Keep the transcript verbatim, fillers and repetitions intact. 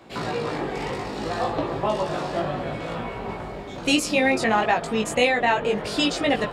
These hearings are not about tweets. They are about impeachment of the